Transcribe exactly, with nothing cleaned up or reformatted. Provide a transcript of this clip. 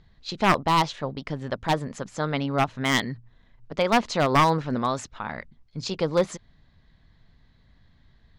She felt bashful because of the presence of so many rough men, but they left her alone for the most part, and she could listen